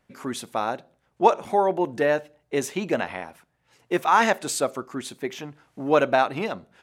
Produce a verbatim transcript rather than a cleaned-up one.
crucified? What horrible death is he going to have? If I have to suffer crucifixion, what about him?